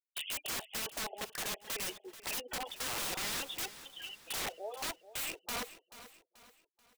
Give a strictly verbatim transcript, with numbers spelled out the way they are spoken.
algumas características. Então,